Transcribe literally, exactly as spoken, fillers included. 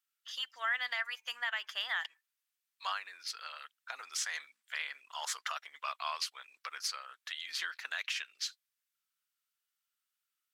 keep learning everything that I can. Mine is uh, kind of the same vein, also talking about Oswin, but it's uh, to use your connections.